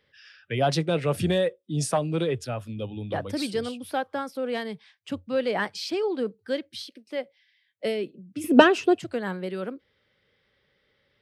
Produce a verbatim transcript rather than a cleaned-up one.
Ve gerçekten rafine insanları etrafında bulundurmak istiyorsun. Ya tabii istiyorsun. Canım bu saatten sonra yani çok böyle yani şey oluyor garip bir şekilde. E, biz ben şuna çok önem veriyorum.